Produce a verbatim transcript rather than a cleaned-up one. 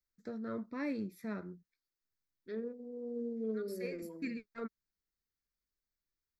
se tornar um país, sabe? Não sei se Hum, ele